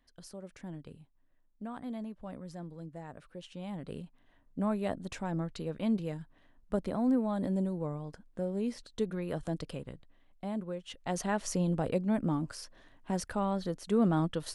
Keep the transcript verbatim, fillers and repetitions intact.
a sort of trinity, not in any point resembling that of Christianity, nor yet the Trimurti of India, but the only one in the New World, the least degree authenticated, and which, as half seen by ignorant monks, has caused its due amount of